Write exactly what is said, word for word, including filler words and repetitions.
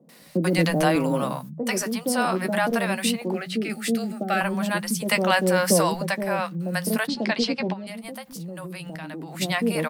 Hodně detailů, no. Tak zatímco vibrátory Venušiny kuličky už tu pár možná desítek let jsou, tak menstruační kalíšek je poměrně teď novinka, nebo už nějaký rok